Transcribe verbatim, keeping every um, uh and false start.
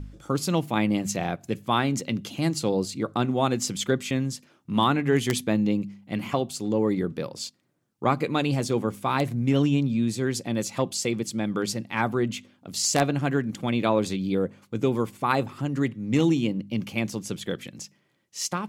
personal finance app that finds and cancels your unwanted subscriptions, monitors your spending, and helps lower your bills. Rocket Money has over five million users and has helped save its members an average of seven hundred twenty dollars a year with over five hundred million in canceled subscriptions. Stop